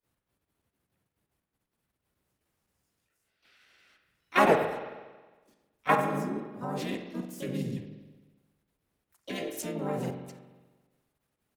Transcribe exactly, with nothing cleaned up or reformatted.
Alors, avez-vous rangé toutes ces billes et ces noisettes?